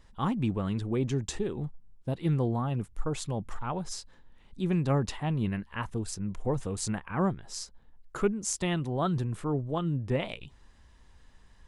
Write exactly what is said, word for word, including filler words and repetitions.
I'd be willing to wager, too, that in the line of personal prowess, even D'Artagnan and Athos and Porthos and Aramis couldn't stand London for one day.